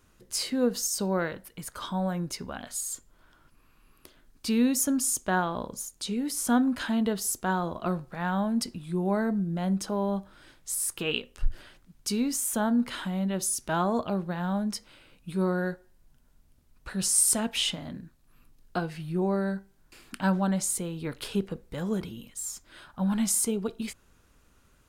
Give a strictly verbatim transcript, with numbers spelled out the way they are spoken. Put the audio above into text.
Two of Swords is calling to us. Do some spells, do some kind of spell around your mental scape. Do some kind of spell around your perception of your, I want to say your capabilities. I want to say what you